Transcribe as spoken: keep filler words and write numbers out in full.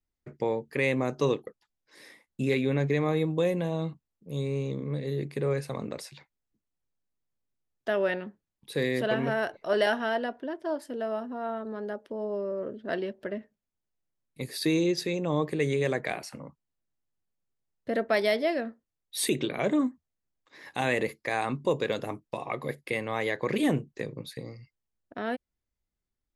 cuerpo, crema, todo el cuerpo. Y hay una crema bien buena y me- quiero esa mandársela. Está bueno. Sí, ¿Se por las mí. va- o le vas a dar la plata o se la vas a mandar por AliExpress? Eh, Sí, sí, no, que le llegue a la casa, ¿no? Pero para allá llega. Sí, claro. A ver, es campo, pero tampoco es que no haya corriente, pues, sí. Ay,